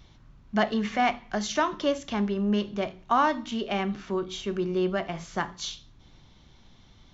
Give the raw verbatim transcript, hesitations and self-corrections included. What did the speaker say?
but in fact a strong case can be made that all G M food should be labelled as such